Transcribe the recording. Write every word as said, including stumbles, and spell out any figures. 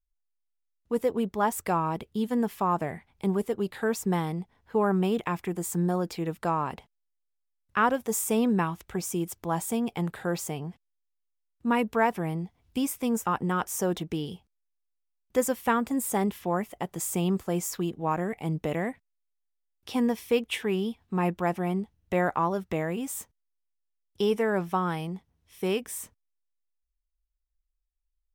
With it we bless God, even the Father, and with it we curse men, who are made after the similitude of God. Out of the same mouth proceeds blessing and cursing. My brethren, these things ought not so to be. Does a fountain send forth at the same place sweet water and bitter? Can the fig tree, my brethren, bear olive berries? Either a vine, figs?